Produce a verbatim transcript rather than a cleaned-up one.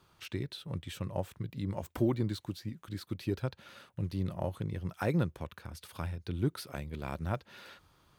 steht und die schon oft mit ihm auf Podien disku- diskutiert hat und die ihn auch in ihren eigenen Podcast Freiheit Deluxe eingeladen hat.